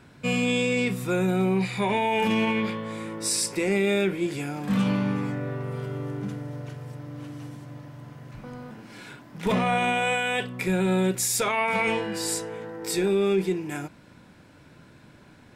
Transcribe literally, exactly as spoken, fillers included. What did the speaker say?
Evil home stereo. What good songs do you know?